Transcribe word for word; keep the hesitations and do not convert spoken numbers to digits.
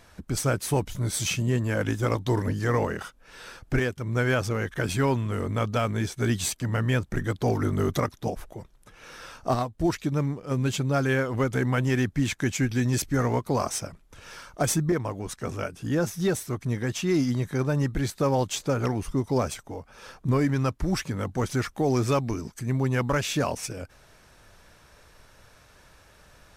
писать собственные сочинения о литературных героях, при этом навязывая казенную на данный исторический момент приготовленную трактовку. А Пушкиным начинали в этой манере пичкать чуть ли не с первого класса. О себе могу сказать. Я с детства книгачей и никогда не переставал читать русскую классику. Но именно Пушкина после школы забыл, к нему не обращался.